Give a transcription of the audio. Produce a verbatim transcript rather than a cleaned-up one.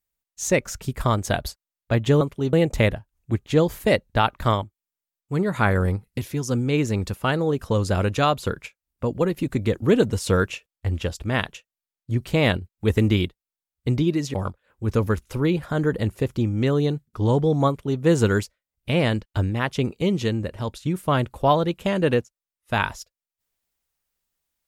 Six Key Concepts by Jill Levianteta with jill fit dot com. When you're hiring, it feels amazing to finally close out a job search. But what if you could get rid of the search and just match? You can with Indeed. Indeed is your arm with over three hundred fifty million global monthly visitors and a matching engine that helps you find quality candidates fast.